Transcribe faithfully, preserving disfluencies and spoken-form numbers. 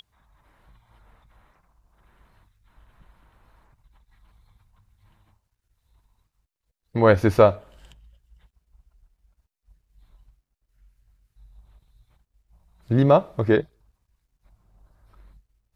Ouais, c'est ça. Lima? Ok.